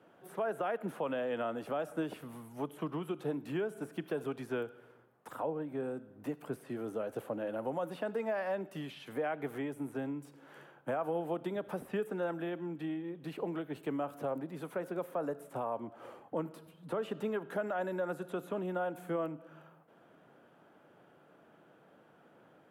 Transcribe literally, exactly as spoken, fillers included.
Zwei Seiten von erinnern. Ich weiß nicht, wozu du so tendierst. Es gibt ja so diese traurige, depressive Seite von erinnern, wo man sich an Dinge erinnert, die schwer gewesen sind, ja, wo, wo Dinge passiert sind in deinem Leben, die dich unglücklich gemacht haben, die dich so vielleicht sogar verletzt haben. Und solche Dinge können einen in eine Situation hineinführen,